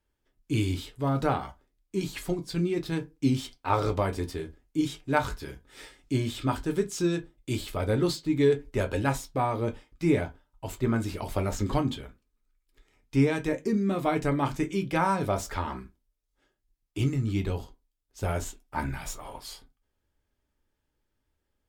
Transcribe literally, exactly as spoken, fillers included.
Ich war da. Ich funktionierte, ich arbeitete, ich lachte. Ich machte Witze, ich war der Lustige, der Belastbare, der, auf den man sich auch verlassen konnte. Der, der immer weitermachte, egal was kam. Innen jedoch sah es anders aus.